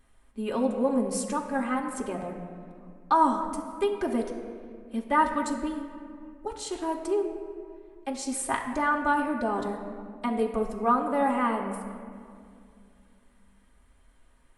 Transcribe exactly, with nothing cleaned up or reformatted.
The old woman struck her hands together. Oh, to think of it! If that were to be, what should I do? And she sat down by her daughter, and they both wrung their hands